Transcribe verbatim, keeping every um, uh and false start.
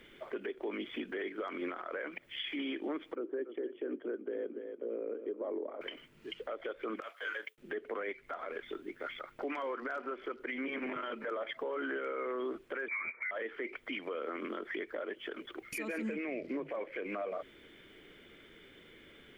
de comisii de examinare și unsprezece centre de uh, evaluare. Deci astea sunt datele de proiectare, să zic așa. Acum urmează să primim de la școli uh, treizeci efectivă în fiecare centru. Studente nu, nu s-au semnat la